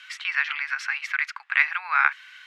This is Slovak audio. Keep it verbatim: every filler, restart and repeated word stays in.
Istí zažili zasa historickú prehru a